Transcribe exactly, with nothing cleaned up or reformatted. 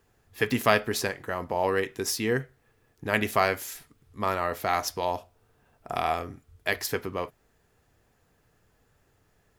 fifty-five percent ground ball rate this year, ninety-five mile an hour fastball, um, X F I P about